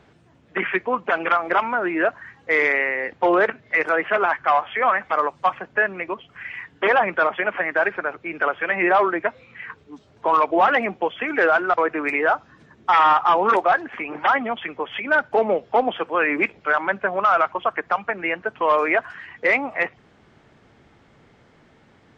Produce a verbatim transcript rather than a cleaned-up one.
dificulta en gran, gran medida eh, poder eh, realizar las excavaciones para los pases técnicos de las instalaciones sanitarias y instalaciones hidráulicas, con lo cual es imposible dar la habitabilidad a, a un local sin baño, sin cocina. ¿Cómo, cómo se puede vivir? Realmente es una de las cosas que están pendientes todavía en este